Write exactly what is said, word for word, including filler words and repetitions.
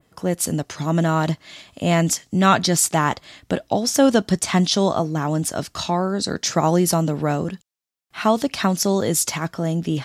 chocolates in the promenade, and not just that, but also the potential allowance of cars or trolleys on the road. How the council is tackling the